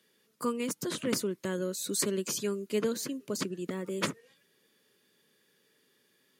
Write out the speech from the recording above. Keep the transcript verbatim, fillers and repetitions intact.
Con estos resultados su selección quedó sin posibilidades.